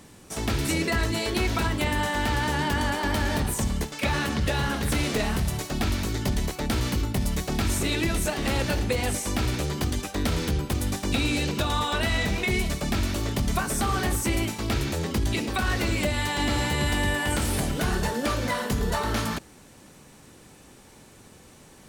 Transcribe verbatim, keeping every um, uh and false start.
Тебя мне не понять, когда в тебя вселился этот бес. И до ре ми фа соль ля си и фа диез.